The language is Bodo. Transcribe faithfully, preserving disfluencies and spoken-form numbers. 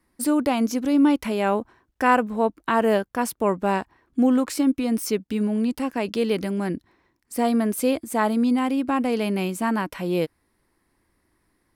जिगुजौ दाइनजिब्रै मायथाइयाव, कार्पभ आरो कास्परभआ मुलुग चेम्पियनशिप बिमुंनि थाखाय गेलेदोंमोन, जाय मोनसे जारिमिनारि बादायलायनाय जाना थायो।